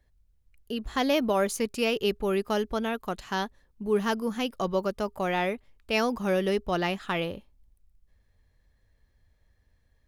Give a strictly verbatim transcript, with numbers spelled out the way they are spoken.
ইফালে বৰচেতিয়াই এই পৰিকল্পনাৰ কথা বুঢ়াগোহাঁইক অৱগত কৰাৰ তেওঁ ঘৰলৈ পলাই সাৰে।